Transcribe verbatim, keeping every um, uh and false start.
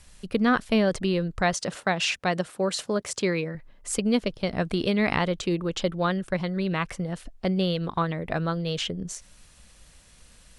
He could not fail to be impressed afresh by the forceful exterior, significant of the inner attitude which had won for Henry Maxineff a name honored among nations.